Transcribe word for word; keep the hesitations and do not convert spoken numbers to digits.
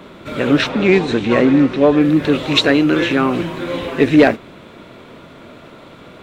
Eram escolhidos, havia aí muito, muito artista aí na região. Havia